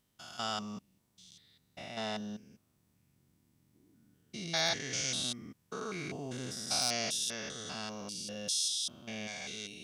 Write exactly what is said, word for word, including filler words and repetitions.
Um, and yes, this way.